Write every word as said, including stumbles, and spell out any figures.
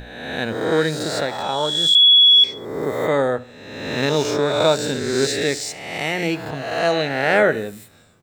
And according to psychologists, for mental shortcuts and heuristics and a compelling narrative,